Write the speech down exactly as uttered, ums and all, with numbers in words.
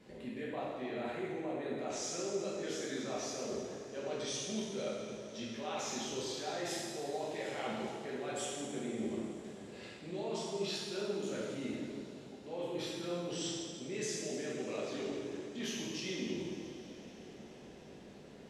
Tem que debater a regulamentação da terceirização. É uma disputa de classes sociais que coloca errado, porque não há disputa nenhuma. Nós não estamos aqui, nós não estamos nesse momento no Brasil discutindo